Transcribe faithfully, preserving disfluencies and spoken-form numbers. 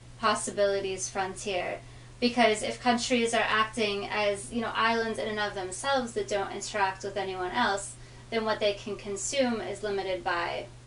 possibilities frontier. Because if countries are acting as, you know, islands in and of themselves that don't interact with anyone else, then what they can consume is limited by